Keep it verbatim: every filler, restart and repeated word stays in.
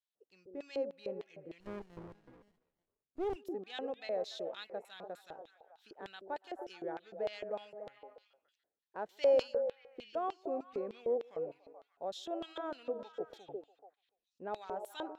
mpem ebien ne aduonu enum. Boom tibia no bɛyɛ hyew ankasa ankasa fi anapa kɛse awurade bɛyɛ dɔnko. Afei, fi dɔnko mpem rokɔ no, ɔhyew no n'ano no bɛkɔ fam, na wasan